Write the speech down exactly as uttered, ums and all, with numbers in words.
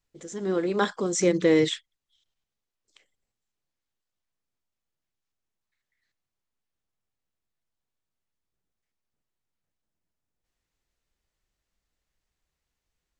Entonces me volví más consciente de ello.